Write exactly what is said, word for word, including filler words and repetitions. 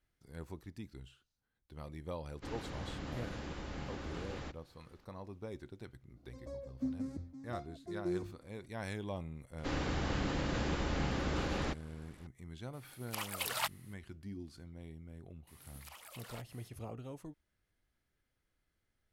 Heel veel kritiek dus. Terwijl hij wel heel trots was. Ja. Ook uh, dat van, het kan altijd beter. Dat heb ik denk ik ook wel van hem. Ja, dus ja, heel, heel, ja, heel lang uh, uh, in, in mezelf uh, mee gedeeld en mee, mee omgegaan. Wat praat je met je vrouw erover?